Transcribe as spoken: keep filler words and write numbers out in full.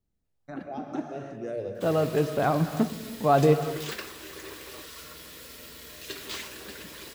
خلاص قشطة يا عم. وبعدين